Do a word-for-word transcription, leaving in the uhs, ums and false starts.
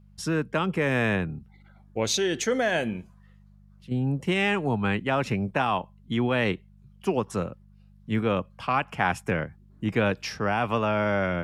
是 Duncan， 我是 Truman。今天我们邀请到一位作者，一个 podcaster， 一个 traveler，